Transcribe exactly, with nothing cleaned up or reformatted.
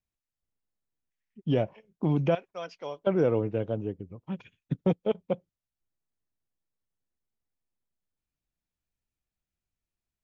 いや、もう誰の足かわかるやろみたいな感じだけど。